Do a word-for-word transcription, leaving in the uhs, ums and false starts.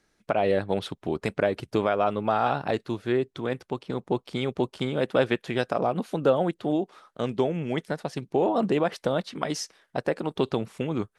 praia, vamos supor. Tem praia que tu vai lá no mar, aí tu vê, tu entra um pouquinho, um pouquinho, um pouquinho, aí tu vai ver, tu já tá lá no fundão e tu andou muito, né? Tu fala assim, pô, andei bastante, mas até que eu não tô tão fundo.